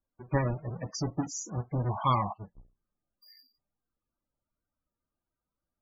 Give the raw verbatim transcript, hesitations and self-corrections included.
prepare and exhibits uh, in the heart.